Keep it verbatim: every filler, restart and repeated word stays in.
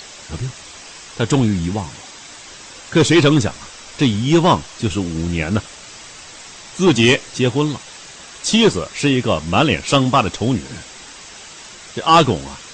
不对，他终于遗忘了。可谁成想啊，这一忘就是五年呢。自己结婚了，妻子是一个满脸伤疤的丑女人。这阿拱啊